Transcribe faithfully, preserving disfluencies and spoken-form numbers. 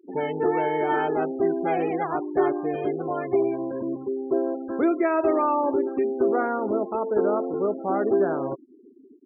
Sing the way I love to play the hopscotch in the morning. We'll gather all the kids around, we'll hop it up and we'll party down.